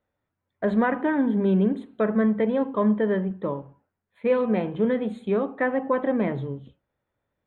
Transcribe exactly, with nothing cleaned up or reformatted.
Es marquen uns mínims per mantenir el compte d'editor: fer almenys una edició cada quatre mesos.